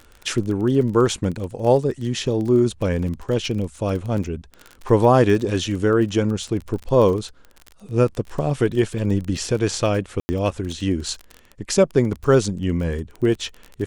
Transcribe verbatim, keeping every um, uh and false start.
for the reimbursement of all that you shall lose by an impression of five hundred, provided, as you very generously propose, that the profit, if any, be set aside for the author's use, excepting the present you made, which, if